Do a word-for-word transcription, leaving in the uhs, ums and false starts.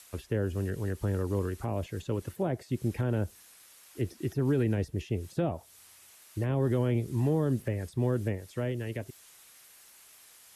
upstairs when you're when you're playing with a rotary polisher. So with the Flex, you can kind of, it's it's a really nice machine. So now we're going more advanced, more advanced, right? Now you got the